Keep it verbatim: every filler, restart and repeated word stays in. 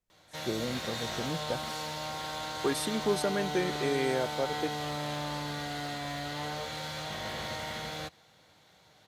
que un profesionista. Pues sí, justamente, eh, aparte